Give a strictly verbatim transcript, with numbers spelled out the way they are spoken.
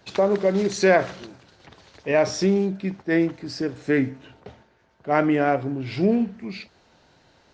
está no caminho certo. É assim que tem que ser feito. Caminharmos juntos